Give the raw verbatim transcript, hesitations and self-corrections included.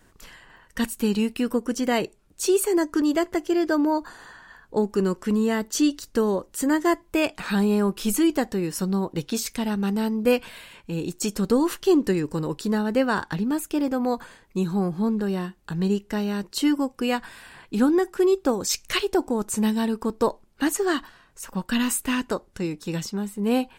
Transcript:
かつて琉球国時代、小さな国だったけれども、多くの国や地域とつながって繁栄を築いたというその歴史から学んで、一都道府県というこの沖縄ではありますけれども、日本本土やアメリカや中国やいろんな国としっかりとこうつながること、まずはそこからスタートという気がしますね。